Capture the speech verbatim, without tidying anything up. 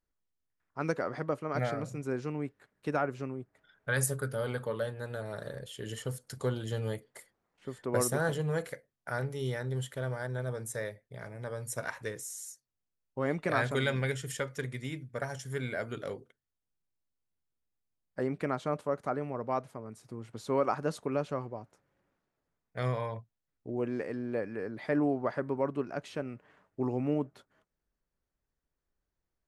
عندك بحب افلام اكشن مثلا نعم. زي جون ويك، كده عارف جون ويك؟ انا لسه كنت اقول لك والله ان انا ش- شفت كل جون ويك. شفته بس برضه انا كله. جون ويك عندي عندي مشكله معاه ان انا بنساه، يعني انا بنسى الاحداث. هو يمكن يعني كل عشان، لما اجي اشوف شابتر جديد بروح اشوف اللي قبله الاول. يمكن عشان اتفرجت عليهم ورا بعض فما نسيتوش، بس هو الاحداث كلها شبه بعض. اه اه. والحلو بحب برضه الاكشن والغموض.